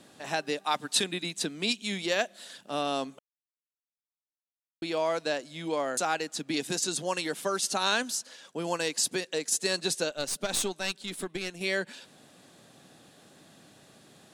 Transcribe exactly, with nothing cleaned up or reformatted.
had the opportunity to meet you yet, um, we are that you are excited to be. If this is one of your first times, we want to exp- extend just a, a special thank you for being here.